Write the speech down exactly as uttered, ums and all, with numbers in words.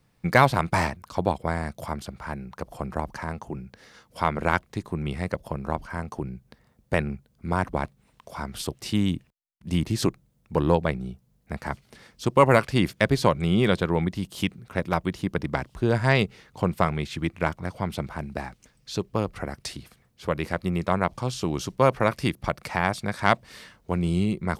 หนึ่งเก้าสามแปดเขาบอกว่าความสัมพันธ์กับคนรอบข้างคุณความรักที่คุณมีให้กับคนรอบข้างคุณเป็นมาตรวัดความสุขที่ดีที่สุดบนโลกใบนี้นะครับ Super Productive เอพิโซดนี้เราจะรวมวิธีคิดเคล็ดลับวิธีปฏิบัติเพื่อให้คนฟังมีชีวิตรักและความสัมพันธ์แบบ Super Productive สวัสดีครับยินดีต้อนรับเข้าสู่ Super Productive Podcast นะครับวันนี้มา